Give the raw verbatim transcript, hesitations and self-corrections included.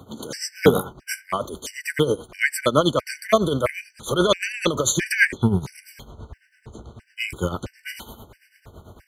あて、何か掴んでんだ。それがのかしら。うん。が